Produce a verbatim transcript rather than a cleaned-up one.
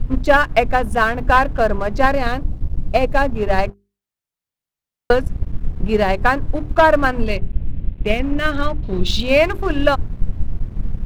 तुमच्या एका जाणकार कर्मचाऱ्यान एका गिरायक गिरायकान उपकार मानले तेन्ना हांव खोशयेन फुल्लों.